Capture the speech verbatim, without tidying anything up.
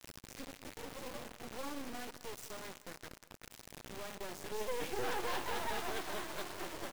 One might feel sorry for her. One doesn't.